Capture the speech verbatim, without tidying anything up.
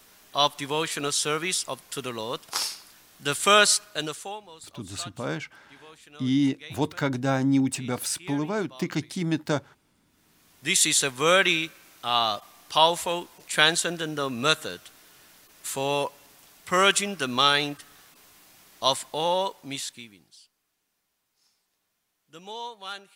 of devotional service of, to the Lord. The first and the foremost. Тут засыпаешь, и вот когда они у тебя всплывают, ты какими-то... This is a very uh, powerful transcendental method for purging the mind of all misgivings. The more one